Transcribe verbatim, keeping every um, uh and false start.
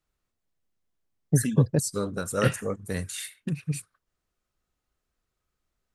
سيبك من السؤال ده، أسألك سؤال تاني.